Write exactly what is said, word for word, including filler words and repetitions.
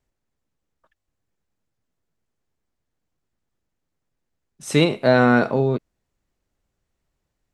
Sí, ah, uy,